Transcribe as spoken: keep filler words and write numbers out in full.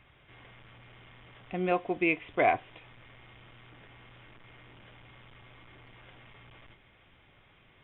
and milk will be expressed.